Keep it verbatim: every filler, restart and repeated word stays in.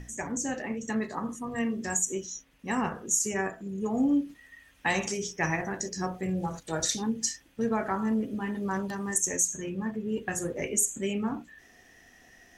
Das Ganze hat eigentlich damit angefangen, dass ich ja sehr jung eigentlich geheiratet habe, bin nach Deutschland rübergegangen mit meinem Mann damals. Der ist Bremer gewesen, also er ist Bremer.